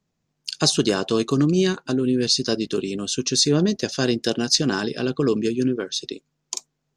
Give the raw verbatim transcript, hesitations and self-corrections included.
Ha studiato economia all'Università di Torino e successivamente affari internazionali alla Columbia University.